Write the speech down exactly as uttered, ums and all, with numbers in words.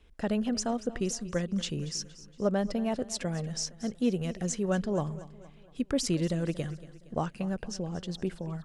cutting himself a piece of bread and cheese, lamenting at its dryness, and eating it as he went along, he proceeded out again, locking up his lodge as before.